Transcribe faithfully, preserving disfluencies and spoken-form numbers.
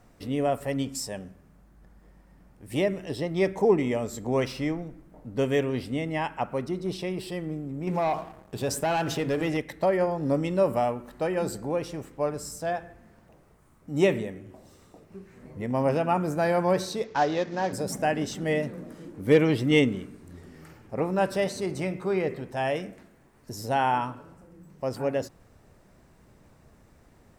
żniwa Feniksem. Wiem, że nie kul ją zgłosił do wyróżnienia, a po dzień dzisiejszy, mimo że staram się dowiedzieć, kto ją nominował, kto ją zgłosił w Polsce, nie wiem. Mimo że mam znajomości, a jednak zostaliśmy wyróżnieni. Równocześnie dziękuję tutaj za pozwolenie.